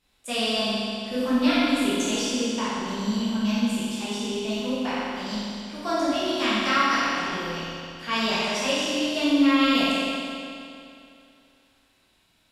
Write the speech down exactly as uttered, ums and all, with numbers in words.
เจน คือคนเนี้ยมีสิทธิ์ใช้ชีวิตแบบนี้ คนเนี้ยมีสิทธิ์ใช้ชีวิตในรูปแบบนี้ ทุกคนจะไม่มีการก้าวก่ายกันเลย ใครอยากจะใช้ชีวิตยังไง อยากจะ